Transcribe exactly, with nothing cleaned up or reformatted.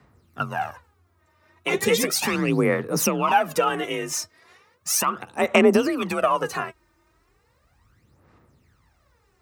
Hello. It, it's extremely weird. So what I've done is, some, and it doesn't even do it all the time.